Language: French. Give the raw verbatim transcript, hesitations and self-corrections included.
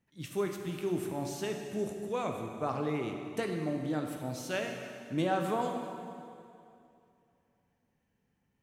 Il faut expliquer aux Français pourquoi vous parlez tellement bien le français, mais avant,